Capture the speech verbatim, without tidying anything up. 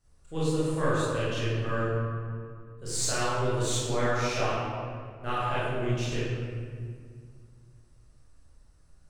was the first that Jim heard. The sound of the squire's shot not having reached him.